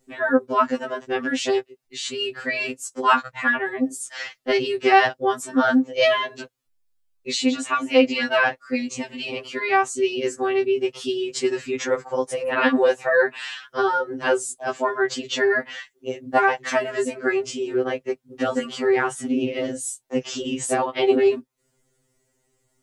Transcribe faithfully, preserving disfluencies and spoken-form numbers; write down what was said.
her Block of the Month membership, she creates block patterns that you get once a month, and she just has the idea that creativity and curiosity is going to be the key to the future of quilting, and I'm with her. Um, as a former teacher, that kind of is ingrained to you, like the building curiosity is the key. So anyway,